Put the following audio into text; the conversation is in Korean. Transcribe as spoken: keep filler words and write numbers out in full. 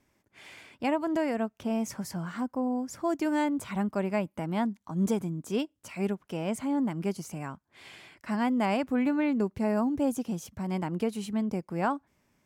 여러분도 이렇게 소소하고 소중한 자랑거리가 있다면 언제든지 자유롭게 사연 남겨주세요. 강한나의 볼륨을 높여요 홈페이지 게시판에 남겨주시면 되고요.